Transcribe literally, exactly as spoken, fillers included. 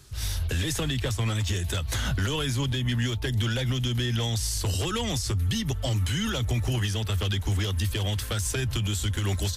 Les syndicats s'en inquiètent. Le réseau des bibliothèques de l'Agglo de Baie lance, relance Bible en bulle, un concours visant à faire découvrir différentes facettes de ce que l'on considère